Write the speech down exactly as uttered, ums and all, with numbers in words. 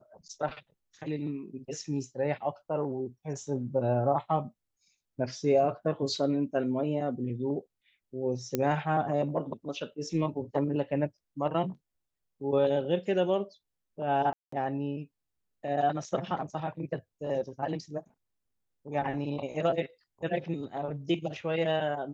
صح، تخلي الجسم يستريح اكتر وتحس براحه نفسيه اكتر، خصوصا ان انت الميه بالهدوء والسباحه هي برضه بتنشط جسمك وبتعمل لك انك تتمرن. وغير كده برضه يعني آه، انا الصراحه انصحك ان انت تت- تتعلم سباحه. يعني ايه رايك ايه رايك إن اوديك بقى شويه